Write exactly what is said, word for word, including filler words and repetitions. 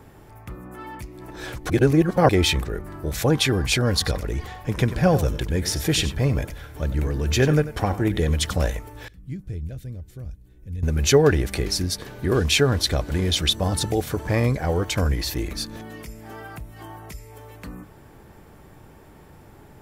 The Leader Propagation Group will fight your insurance company and compel them to make sufficient payment on your legitimate property damage claim. You pay nothing up front, and in the majority of cases, your insurance company is responsible for paying our attorney's fees.